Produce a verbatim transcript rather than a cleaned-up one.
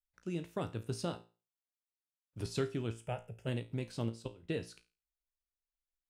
directly in front of the Sun. The circular spot the planet makes on the solar disk